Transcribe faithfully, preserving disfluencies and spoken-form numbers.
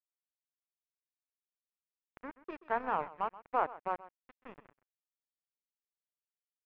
Канал Москва двадцать четыре.